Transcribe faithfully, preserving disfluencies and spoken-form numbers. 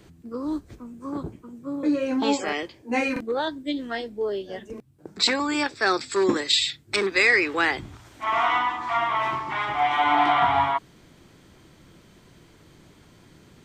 He said, Julia felt foolish and very wet.